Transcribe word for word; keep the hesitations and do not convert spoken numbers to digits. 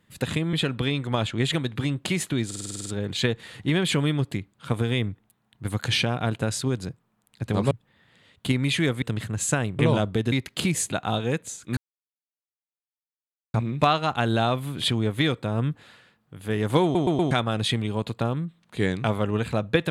מבטחים של ברינג משהו, יש גם את ברינג קיס טו ישראל, שאם הם שומעים אותי, חברים, בבקשה אל תעשו את זה. אתם אומרים, כי אם מישהו יביא את המכנסיים, הם לאבד את כיס לארץ, כפרה עליו שהוא יביא אותם, ויבואו כמה אנשים לראות אותם, אבל הוא הולך לאבד את